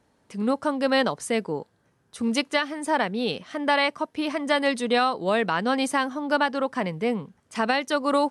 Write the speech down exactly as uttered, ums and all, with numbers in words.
등록 헌금은 없애고 중직자 한 사람이 한 달에 커피 한 잔을 줄여 월 만 원 이상 헌금하도록 하는 등 자발적으로